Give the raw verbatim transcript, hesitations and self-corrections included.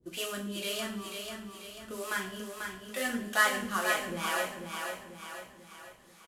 เพียงวันนี้ได้ยังรู้ไหมรู้ไหมเรื่องกลายเป็นข่าวใหญ่แล้ว